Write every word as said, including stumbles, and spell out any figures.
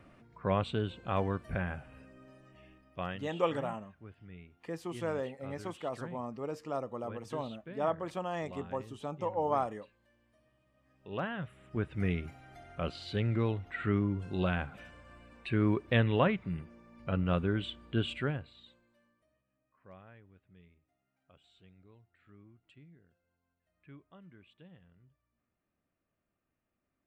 crosses our path. Yendo al grano, ¿qué sucede en esos casos cuando tú eres claro con la persona? Ya la persona X, por su santo ovario, laugh with me, a single true laugh, to enlighten another's distress. Cry with me, a single true tear, to understand